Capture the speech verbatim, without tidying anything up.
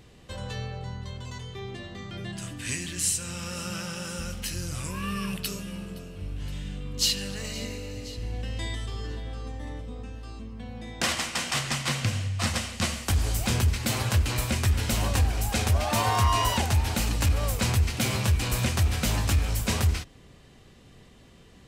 तो फिर साथ हम तुम चले,